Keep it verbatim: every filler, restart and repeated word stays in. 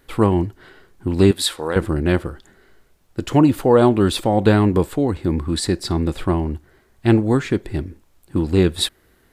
throne, who lives forever and ever. The twenty-four elders fall down before him who sits on the throne, and worship him who lives